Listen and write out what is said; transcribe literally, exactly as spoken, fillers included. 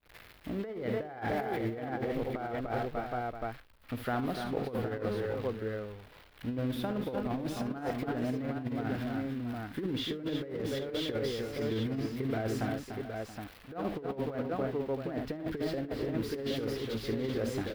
Ende yɛ da a yɛ papa papa mframa so bɔ brɛw bɔ brɛw nonsan bɔ pa ho sama akira ne ne ma film show ne bɛ yɛ Celsius donu ibasa ibasa donc bɔ donc bɔ temperature ne Celsius ne jasa